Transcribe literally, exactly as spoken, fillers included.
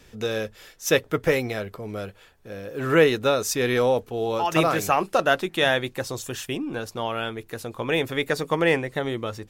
Säck med pengar kommer eh, raida Serie A på ja, talang. Det intressanta där tycker jag är vilka som försvinner snarare än vilka som kommer in. För vilka som kommer in, det kan vi ju bara sitta